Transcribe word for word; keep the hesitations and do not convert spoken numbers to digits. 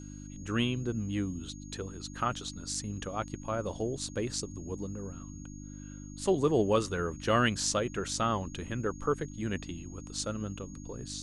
He dreamed and mused till his consciousness seemed to occupy the whole space of the woodland around. So little was there of jarring sight or sound to hinder perfect unity with the sentiment of the place.